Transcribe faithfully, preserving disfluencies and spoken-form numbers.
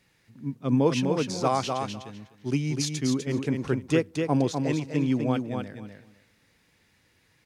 Emotional, Emotional exhaustion, exhaustion leads, leads to and can predict, predict almost anything, anything you want, want in there. In there.